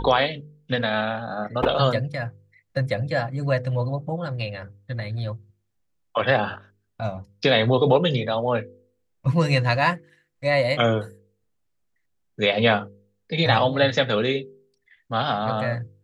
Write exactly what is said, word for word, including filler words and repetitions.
quái nên là nó đỡ Tin hơn. chuẩn chưa? Tin chuẩn chưa? Dưới quê tôi mua cái bút bốn mươi lăm ngàn à, trên này nhiều. Ồ thế à? Ờ, Trên này mua có bốn mươi nghìn đâu ông ơi. bốn mươi nghìn thật á? Ghê vậy. Ừ, rẻ nhờ. Thế khi nào Ờ, ông lên xem thử đi. Mà ok hả, ok.